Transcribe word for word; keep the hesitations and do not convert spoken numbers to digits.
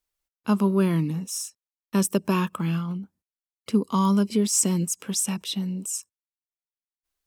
of awareness as the background to all of your sense perceptions.